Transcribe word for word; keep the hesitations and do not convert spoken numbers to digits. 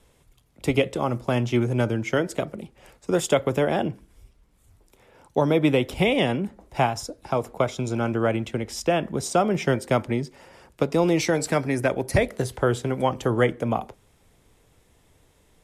to get to, on a Plan G with another insurance company. So they're stuck with their N. Or maybe they can pass health questions and underwriting to an extent with some insurance companies, but the only insurance companies that will take this person want to rate them up.